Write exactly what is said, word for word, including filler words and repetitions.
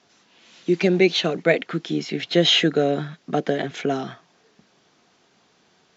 you can bake Shortbread Cookies with just sugar butter and flour.